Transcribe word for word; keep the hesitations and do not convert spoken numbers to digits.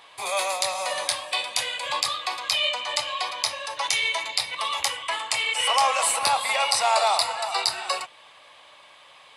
صلاة والسلام يا مسارة.